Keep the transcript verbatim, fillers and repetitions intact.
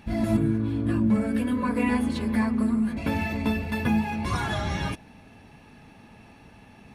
Not working, I'm working as a checkout girl.